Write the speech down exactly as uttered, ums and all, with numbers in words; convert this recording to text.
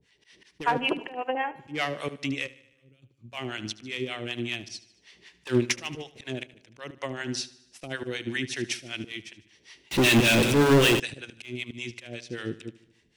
How do you spell that? B R O D A, Barnes, B A R N E S. They're in Trumbull, Connecticut, the Broda Barnes Thyroid Research Foundation. And uh, they're really at the head of the game, and these guys are they're